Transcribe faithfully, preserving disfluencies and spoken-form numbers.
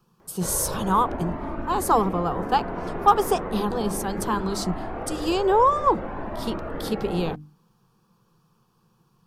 They sun up and let's all have a little think. What was the earliest suntan lotion? Do you know? Keep keep it here.